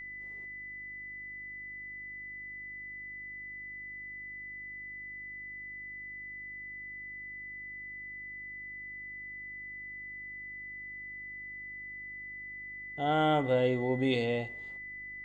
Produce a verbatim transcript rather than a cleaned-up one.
हाँ भाई वो भी है।